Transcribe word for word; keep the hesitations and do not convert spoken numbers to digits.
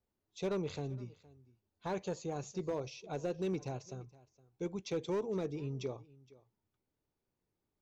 چرا میخندی؟ هر کسی هستی باش، ازت نمیترسم. بگو چطور اومدی اینجا؟